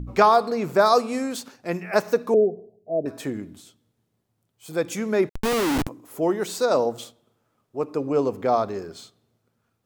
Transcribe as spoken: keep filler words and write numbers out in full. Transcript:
godly values and ethical attitudes, so that you may prove for yourselves what the will of God is.